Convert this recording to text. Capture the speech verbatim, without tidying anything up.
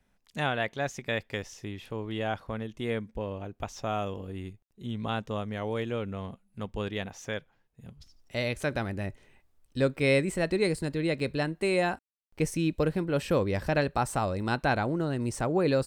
No, la clásica es que si yo viajo en el tiempo, al pasado, y, y mato a mi abuelo, no, no podría nacer, digamos. Eh, exactamente. Lo que dice la teoría, que es una teoría que plantea que si, por ejemplo, yo viajara al pasado y matara a uno de mis abuelos,